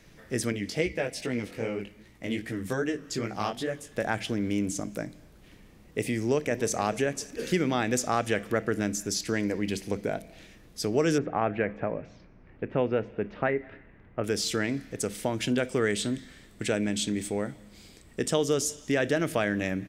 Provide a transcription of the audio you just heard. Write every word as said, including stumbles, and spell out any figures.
is when you take that string of code and you convert it to an object that actually means something. If you look at this object, keep in mind this object represents the string that we just looked at. So what does this object tell us? It tells us the type of this string. It's a function declaration, which I mentioned before. It tells us the identifier name,